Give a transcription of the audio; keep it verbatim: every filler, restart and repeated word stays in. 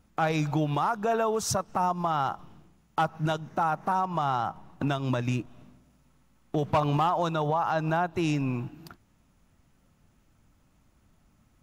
ay gumagalaw sa tama at nagtatama ng mali. Upang maunawaan natin